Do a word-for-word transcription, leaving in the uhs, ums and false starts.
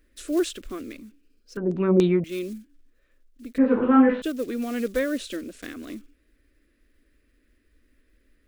It's forced upon me, said the gloomy Eugene, because it was understood that we wanted a barrister in the family.